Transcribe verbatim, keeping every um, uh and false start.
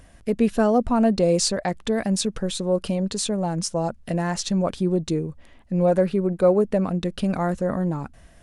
It befell upon a day Sir Ector and Sir Percival came to Sir Launcelot, and asked him what he would do, and whether he would go with them unto King Arthur or not.